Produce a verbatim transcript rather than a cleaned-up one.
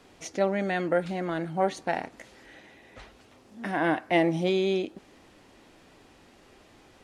I still remember him on horseback, uh, and he